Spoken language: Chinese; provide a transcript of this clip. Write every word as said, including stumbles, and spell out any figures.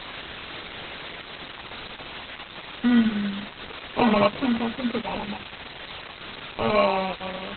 嗯，我们来看一下正确答案吧。呃。